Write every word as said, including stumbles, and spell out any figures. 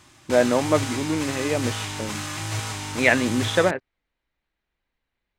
لأن هُم بيقولوا إن هي مش يعني مش شبه